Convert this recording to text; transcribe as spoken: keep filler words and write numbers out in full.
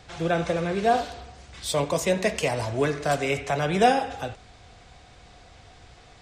durante la Navidad son conscientes que a la vuelta de esta Navidad,